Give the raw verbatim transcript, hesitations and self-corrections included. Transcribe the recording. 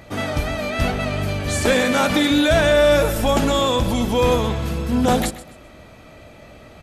σε ένα τηλέφωνο βουβό να